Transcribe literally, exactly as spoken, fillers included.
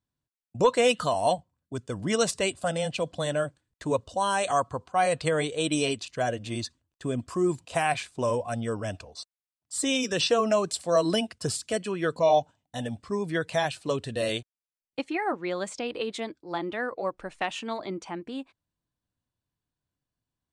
Book a call with the Real Estate Financial Planner to apply our proprietary eighty-eight strategies to improve cash flow on your rentals. See the show notes for a link to schedule your call and improve your cash flow today. If you're a real estate agent, lender, or professional in Tempe,